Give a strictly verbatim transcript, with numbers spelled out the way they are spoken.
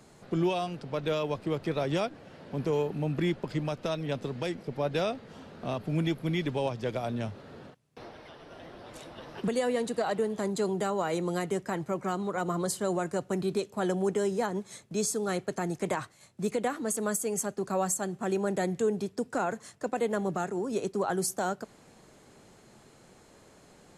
Peluang kepada wakil-wakil rakyat untuk memberi perkhidmatan yang terbaik kepada pengundi-pengundi di bawah jagaannya. Beliau yang juga adun Tanjung Dawai mengadakan program ramah mesra warga pendidik Kuala Muda Yan di Sungai Petani Kedah. Di Kedah, masing-masing satu kawasan parlimen dan D U N ditukar kepada nama baru iaitu Alustar.